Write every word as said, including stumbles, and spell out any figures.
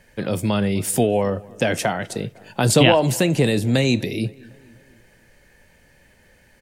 of money for their charity. And so yeah. what I'm thinking is maybe